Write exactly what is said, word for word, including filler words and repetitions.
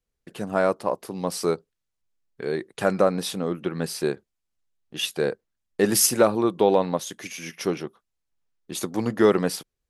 erken hayata atılması, e, kendi annesini öldürmesi, işte eli silahlı dolanması küçücük çocuk. İşte bunu görmesi